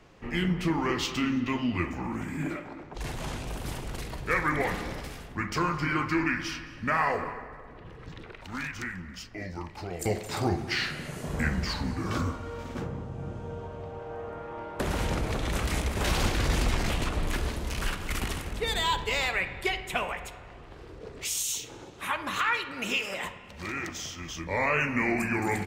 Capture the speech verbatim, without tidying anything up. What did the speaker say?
Interesting delivery. Everyone, return to your duties, now! Greetings, Overcrawl. Approach, intruder. Get out there and get to it! Shh! I'm hiding here! This is an... I know you're a...